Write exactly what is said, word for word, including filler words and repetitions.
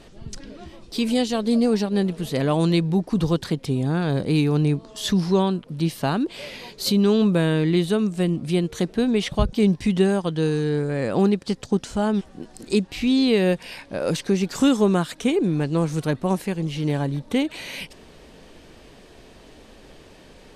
Qui vient jardiner au jardin des Poussées? Alors on est beaucoup de retraités hein, et on est souvent des femmes. Sinon ben, les hommes viennent, viennent très peu, mais je crois qu'il y a une pudeur de... On est peut-être trop de femmes. Et puis euh, ce que j'ai cru remarquer, mais maintenant je ne voudrais pas en faire une généralité,